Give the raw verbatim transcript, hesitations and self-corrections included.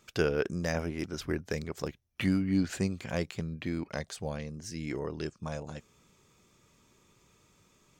to navigate this weird thing of like, do you think I can do X, Y, and Z or live my life?